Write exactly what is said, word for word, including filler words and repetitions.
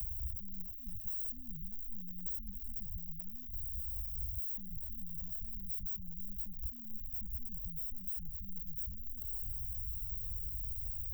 symbole qui est plus, qui est plus rattaché à c'est quoi le réfère.